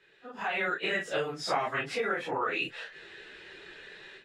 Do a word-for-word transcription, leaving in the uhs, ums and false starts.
empire in its own sovereign territory.